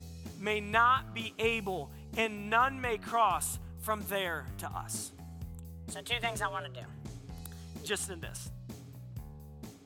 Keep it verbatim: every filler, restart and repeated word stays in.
may not be able, and none may cross from there to us. So two things I want to do. Just in this.